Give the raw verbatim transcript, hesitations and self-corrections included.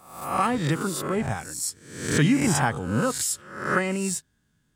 five different spray patterns, so you can tackle nooks, crannies,